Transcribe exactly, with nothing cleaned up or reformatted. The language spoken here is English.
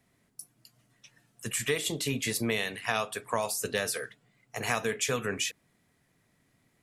The tradition teaches men how to cross the desert, and how their children should.